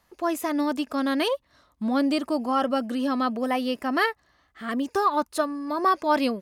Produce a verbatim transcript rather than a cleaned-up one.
पैसा नदिइकन नै मन्दिरको गर्भगृहमा बोलाइएकामा हामी त अचम्ममा पऱ्यौँ।